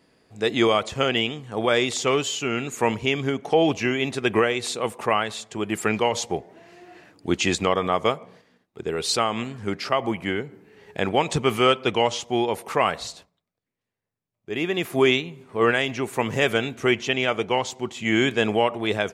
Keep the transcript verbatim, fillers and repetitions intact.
that you are turning away so soon from him who called you into the grace of Christ to a different gospel, which is not another, but there are some who trouble you and want to pervert the gospel of Christ. But even if we, or an angel from heaven, preach any other gospel to you than what we have